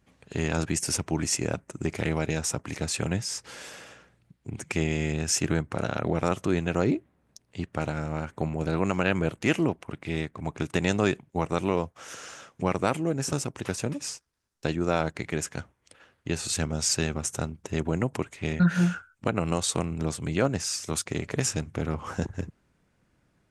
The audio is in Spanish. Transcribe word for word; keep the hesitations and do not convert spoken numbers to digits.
Eh, ¿has visto esa publicidad de que hay varias aplicaciones que sirven para guardar tu dinero ahí y para como de alguna manera invertirlo? Porque como que el teniendo di- guardarlo, guardarlo en esas aplicaciones te ayuda a que crezca. Y eso se me hace bastante bueno porque, Ajá. bueno, no son los millones los que crecen, pero